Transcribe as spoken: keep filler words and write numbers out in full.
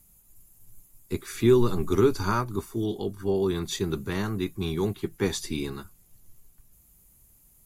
Ik fielde in grut haadgefoel opwoljen tsjin de bern dy't myn jonkje pest hiene.